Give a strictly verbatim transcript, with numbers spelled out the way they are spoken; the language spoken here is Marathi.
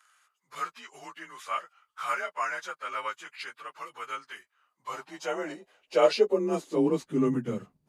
भरती ओहोटीनुसार खाऱ्या पाण्याच्या तलावाचे क्षेत्रफळ बदलते. भरतीच्या वेळी चारशे पन्नास चौरस किलोमीटर